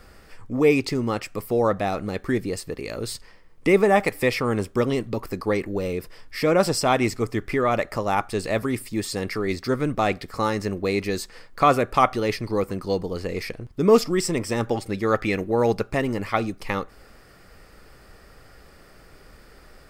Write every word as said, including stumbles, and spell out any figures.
way too much before about in my previous videos. David Hackett Fischer, in his brilliant book The Great Wave, showed how societies go through periodic collapses every few centuries, driven by declines in wages caused by population growth and globalization. The most recent examples in the European world, depending on how you count,